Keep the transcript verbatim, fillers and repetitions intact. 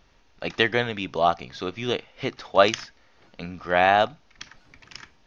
like they're gonna be blocking. So if you like hit twice and grab,